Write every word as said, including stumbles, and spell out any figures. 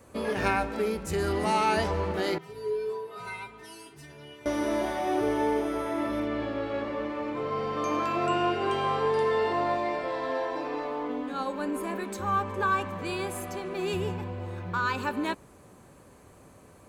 Happy till I make you happy too. No one's ever talked like this to me. I have never